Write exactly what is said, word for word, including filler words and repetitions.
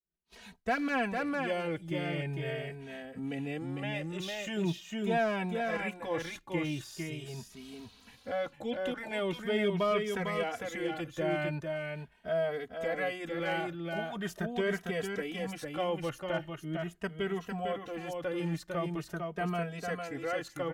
Tämän, Tämän jälkeen, jälkeen menemme, menemme synkkään rikoskeissiin. Kulttuurineuvos Veijo Baltzaria syytetään käräjillä kuudesta törkeästä ihmiskaupasta, yhdestä perusmuotoisesta ihmiskaupasta, tämän lisäksi